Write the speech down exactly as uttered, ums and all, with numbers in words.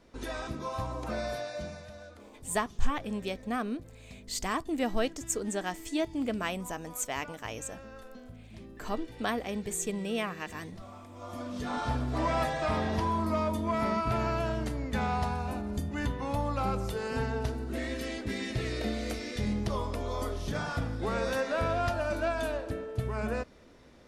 Sapa in Vietnam starten wir heute zu unserer vierten gemeinsamen Zwergenreise. Kommt mal ein bisschen näher heran.